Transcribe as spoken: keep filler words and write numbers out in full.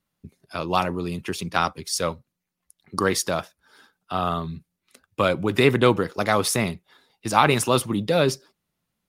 a lot of really interesting topics. So great stuff. Um, but with David Dobrik, like I was saying, his audience loves what he does.